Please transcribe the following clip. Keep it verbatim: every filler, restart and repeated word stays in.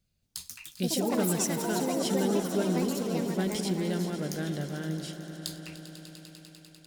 Ekibuga Masaka kimanyiddwa nnyo okuba nti kibeeramu Abaganda bangi.